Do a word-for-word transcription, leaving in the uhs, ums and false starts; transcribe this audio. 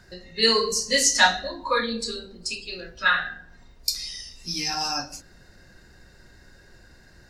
builds this temple according to a particular plan. Yeah.